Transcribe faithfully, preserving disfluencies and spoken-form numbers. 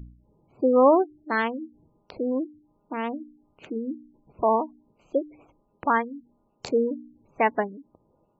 zero nine two nine three four six one two seven.